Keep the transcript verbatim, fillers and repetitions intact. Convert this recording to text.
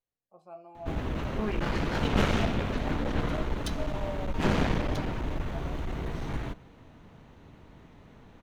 O sea, no... Uy.